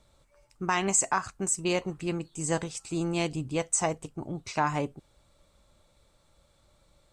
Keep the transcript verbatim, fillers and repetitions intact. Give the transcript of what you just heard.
Meines Erachtens werden wir mit dieser Richtlinie die derzeitigen Unklarheiten